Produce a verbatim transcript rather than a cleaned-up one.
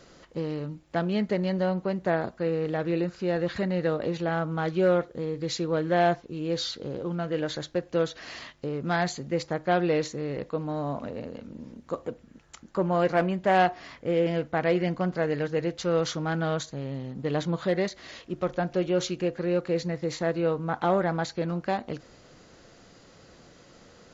Eh, también teniendo en cuenta que la violencia de género es la mayor eh, desigualdad y es eh, uno de los aspectos eh, más destacables eh, como eh, co- como herramienta eh, para ir en contra de los derechos humanos eh, de las mujeres, y por tanto yo sí que creo que es necesario ma- ahora más que nunca el